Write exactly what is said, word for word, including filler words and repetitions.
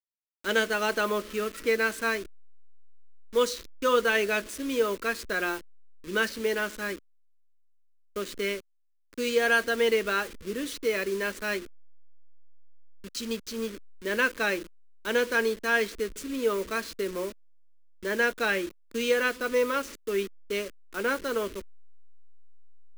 あなた方も気をつけなさい。もし兄弟が罪を犯したら戒めなさい。そして悔い改めれば許してやりなさい。一日に七回あなたに対して罪を犯しても、七回悔い改めますと言ってあなたのとこ